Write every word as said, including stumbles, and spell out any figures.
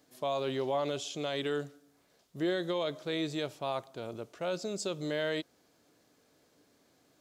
Father Johannes Schneider, Virgo Ecclesia Facta, the presence of Mary.